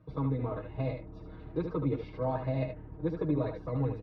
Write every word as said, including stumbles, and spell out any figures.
something about a hat. This could be a straw hat. This could be like someone's